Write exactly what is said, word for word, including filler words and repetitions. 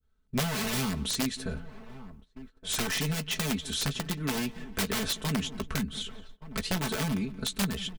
No alarm seized her. So she had changed to such a degree that it astonished the prince, but he was only astonished.